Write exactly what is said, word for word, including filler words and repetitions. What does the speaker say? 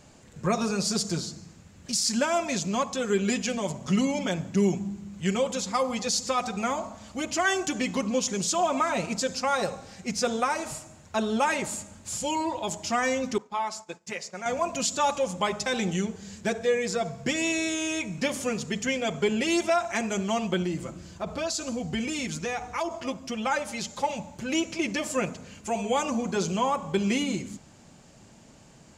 Brothers and sisters, Islam is not a religion of gloom and doom. You notice how we just started now? We're trying to be good Muslims. So am I. It's a trial. It's a life, a life full of trying to pass the test. And I want to start off by telling you that there is a big difference between a believer and a non-believer. A person who believes, their outlook to life is completely different from one who does not believe.